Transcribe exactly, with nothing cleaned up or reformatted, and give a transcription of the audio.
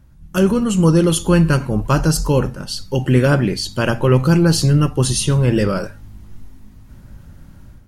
Algunos modelos cuentan con patas cortas o plegables para colocarlas en una posición elevada.